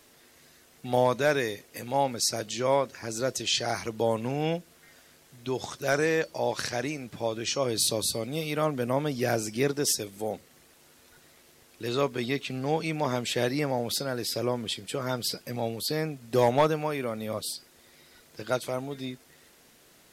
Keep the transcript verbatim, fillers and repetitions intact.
مادر امام سجاد حضرت شهربانو دختر آخرین پادشاه ساسانی ایران به نام یزدگرد سوم. لذا به یک نوعی ما همشهری امام حسین علیه السلام میشیم، چون هم امام حسین داماد ما ایرانی هست. دقت فرمودید؟